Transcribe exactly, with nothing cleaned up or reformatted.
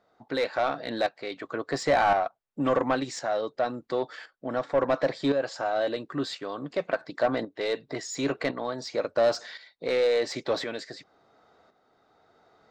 compleja en la que yo creo que se ha normalizado tanto una forma tergiversada de la inclusión que prácticamente decir que no en ciertas eh, situaciones que sí